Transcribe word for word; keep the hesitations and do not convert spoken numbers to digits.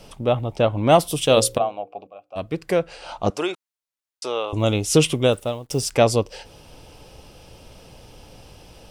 бях на тяхно място, ще да справя много по-добре в тази битка, а други хора, нали, също гледат армията, си казват